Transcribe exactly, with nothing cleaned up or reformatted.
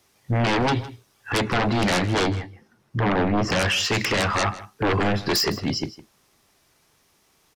Mais oui, répondit la vieille, dont le visage s'éclaira, heureuse de cette visite.